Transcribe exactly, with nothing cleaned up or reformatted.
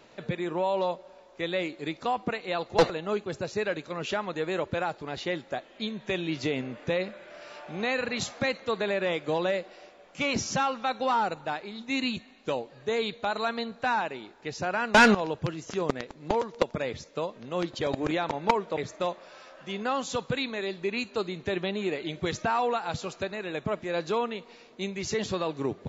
per il ruolo che lei ricopre e al quale noi questa sera riconosciamo di aver operato una scelta intelligente nel rispetto delle regole, che salvaguarda il diritto dei parlamentari che saranno all'opposizione molto presto, noi ci auguriamo molto presto, di non sopprimere il diritto di intervenire in quest'Aula a sostenere le proprie ragioni in dissenso dal gruppo.